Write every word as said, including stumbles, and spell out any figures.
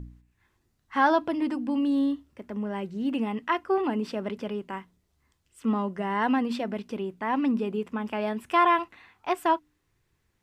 Halo penduduk bumi, ketemu lagi dengan aku Manusia Bercerita. Semoga Manusia Bercerita menjadi teman kalian sekarang, esok,